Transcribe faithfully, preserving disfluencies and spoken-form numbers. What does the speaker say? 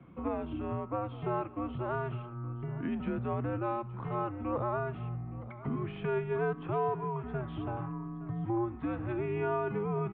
بشر بشر گذشت اینجا داره لبخند و عشق گوشه تابوت سر مونده هی آلود